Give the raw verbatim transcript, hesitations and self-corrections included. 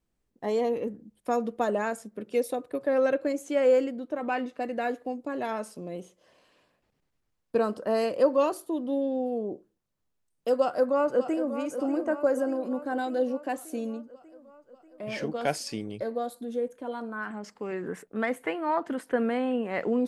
Aí é, eu falo do palhaço, porque só porque a galera conhecia ele do trabalho de caridade como palhaço, mas pronto. É, eu gosto do. Eu, go- eu, gosto, eu tenho visto muita coisa no, no canal da Ju Cassini. É, eu Ju gosto, Cassini. eu gosto do jeito que ela narra as coisas. Mas tem outros também. É, o,